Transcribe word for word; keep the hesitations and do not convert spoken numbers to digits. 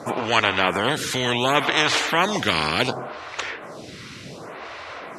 one another, for love is from God.